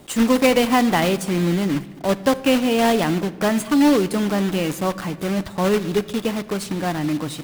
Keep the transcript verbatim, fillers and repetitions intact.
중국에 대한 나의 질문은 어떻게 해야 양국 간 상호 의존 관계에서 갈등을 덜 일으키게 할 것인가 라는 것이다.